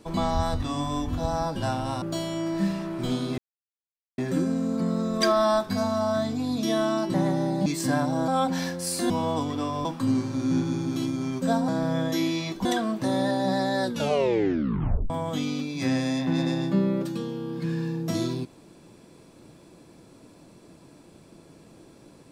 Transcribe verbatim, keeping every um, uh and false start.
窓から見える赤い屋根さそのくがいくんでと家